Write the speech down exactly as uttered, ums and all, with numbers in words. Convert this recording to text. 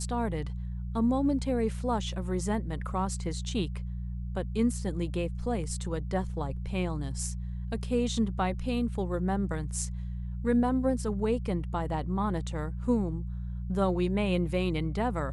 started, a momentary flush of resentment crossed his cheek, but instantly gave place to a death-like paleness, occasioned by painful remembrance, remembrance awakened by that monitor whom, though we may in vain endeavor